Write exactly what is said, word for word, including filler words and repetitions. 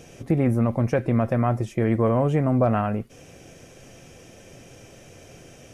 Utilizzano concetti matematici rigorosi e non banali.